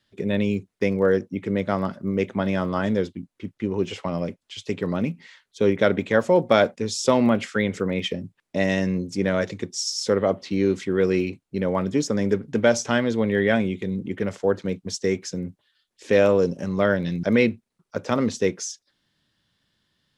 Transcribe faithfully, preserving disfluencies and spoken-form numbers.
in anything where you can make online, make money online, there's people who just want to like just take your money. So you got to be careful, but there's so much free information. And, you know, I think it's sort of up to you if you really, you know, want to do something. The, the best time is when you're young. You can, you can afford to make mistakes and fail and, and learn. And I made a ton of mistakes